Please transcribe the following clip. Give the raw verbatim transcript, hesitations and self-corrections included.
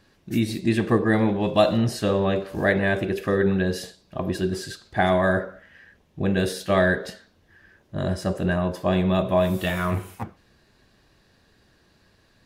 These these are programmable buttons, so like right now I think it's programmed as, obviously this is power, Windows start, uh, something else, volume up, volume down.